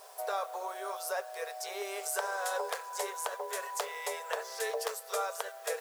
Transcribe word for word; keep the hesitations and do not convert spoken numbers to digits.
С тобою в заперти, в заперти, в заперти, наши чувства в заперти.